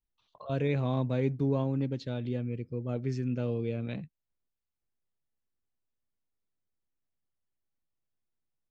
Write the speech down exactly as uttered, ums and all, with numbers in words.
अरे हाँ भाई, दुआओं ने बचा लिया मेरे को, भाभी जिंदा हो गया मैं।